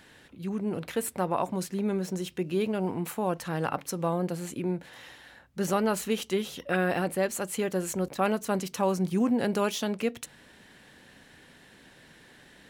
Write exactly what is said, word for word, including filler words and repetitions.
Juden und Christen, aber auch Muslime müssen sich begegnen, um Vorurteile abzubauen. Das ist ihm besonders wichtig. Er hat selbst erzählt, dass es nur zweihundertzwanzigtausend Juden in Deutschland gibt.